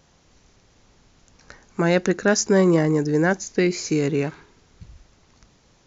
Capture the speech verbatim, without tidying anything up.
моя прекрасная няня двенадцатая серия